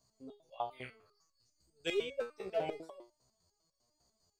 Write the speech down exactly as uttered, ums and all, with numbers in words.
ദൈവത്തിന്റെ മുഖം